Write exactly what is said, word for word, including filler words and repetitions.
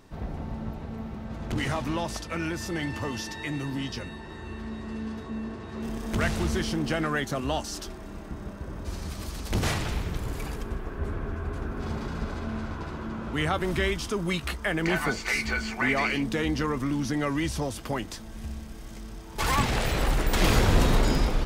We have lost a listening post in the region. Requisition generator lost. We have engaged a weak enemy force. We are in danger of losing a resource point.